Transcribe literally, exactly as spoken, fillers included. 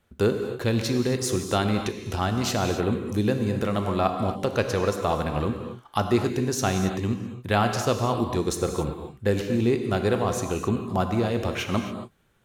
ദ് ഖൽജിയുടെ sultanate ധാന്യശാലകളും വില നിയന്ത്രണമുള്ള മൊത്തക്കച്ചവട സ്ഥാപനങ്ങളും അദ്ദേഹത്തിന്റെ സൈന്യത്തിനും രാജസഭാ ഉദ്യോഗസ്ഥർക്കും ഡൽഹിയിലെ നഗരവാസികൾക്കും മതിയായ ഭക്ഷണം